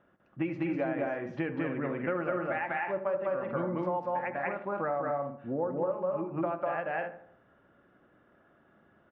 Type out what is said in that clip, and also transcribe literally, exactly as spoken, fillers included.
These two guys, guys did really, really good. There was, there was a backflip, I think, I think, or a moonsault backflip from Wardlow. Who thought that?